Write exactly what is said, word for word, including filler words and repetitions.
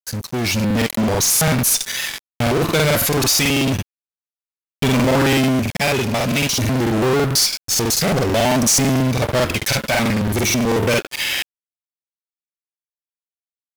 conclusion make more sense. I looked at that first scene in the morning, added about nineteen hundred words, so it's kind of a long scene. I'll probably cut down in revision a little bit.